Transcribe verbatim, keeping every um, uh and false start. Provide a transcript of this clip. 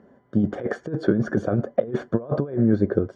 die Texte zu insgesamt elf Broadway-Musicals.